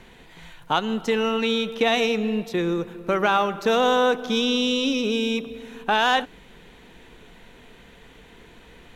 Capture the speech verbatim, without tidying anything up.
until he came to Peralta Keep. And